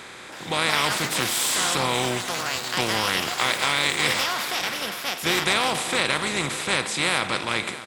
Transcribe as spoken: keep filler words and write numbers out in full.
My outfits are so boring. I, I, they, they all fit. Everything fits, yeah, but like...